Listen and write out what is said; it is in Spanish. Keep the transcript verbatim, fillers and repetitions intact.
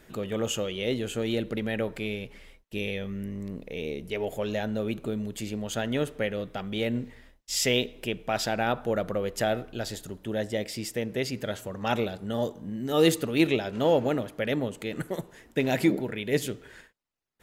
Yo lo soy, ¿eh? Yo soy el primero que, que eh, llevo holdeando Bitcoin muchísimos años, pero también sé que pasará por aprovechar las estructuras ya existentes y transformarlas, no, no destruirlas, no, bueno, esperemos que no tenga que ocurrir eso.